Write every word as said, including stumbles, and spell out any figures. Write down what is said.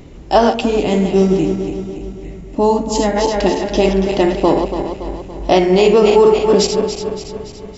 L K N Building, Po Chiak Keng Temple, and Neighborhood Christmas.